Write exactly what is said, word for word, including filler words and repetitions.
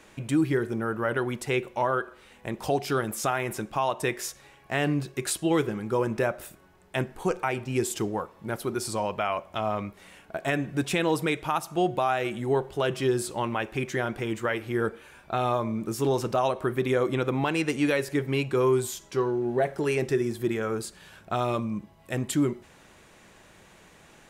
we do here at the Nerdwriter. We take art and culture and science and politics and explore them and go in depth and put ideas to work. And that's what this is all about. Um, and the channel is made possible by your pledges on my Patreon page right here. Um, as little as a dollar per video. You know, the money that you guys give me goes directly into these videos um, and to